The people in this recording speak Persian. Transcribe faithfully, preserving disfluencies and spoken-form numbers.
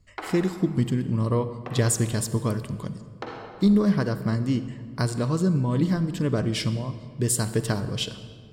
خیلی خوب میتونید اونا رو جذب کسب و کارتون کنید. این نوع هدفمندی از لحاظ مالی هم میتونه برای شما به صرفه تر باشه.